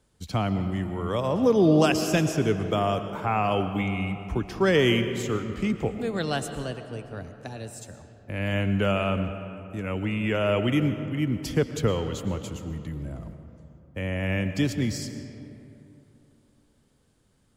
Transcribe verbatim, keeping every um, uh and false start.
a time when we were a little less sensitive about how we portrayed certain people. We were less politically correct. That is true. And um, you know, we uh, we didn't we didn't tiptoe as much as we do now. And Disney's